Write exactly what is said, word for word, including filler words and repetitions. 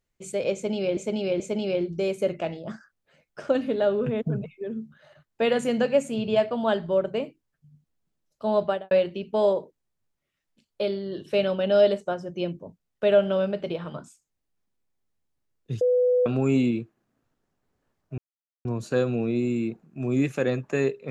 ese, ese nivel, ese nivel, ese nivel de cercanía con el agujero negro. Pero siento que sí iría como al borde, como para ver tipo el fenómeno del espacio-tiempo, pero no me metería jamás. Muy, no sé, muy, muy diferente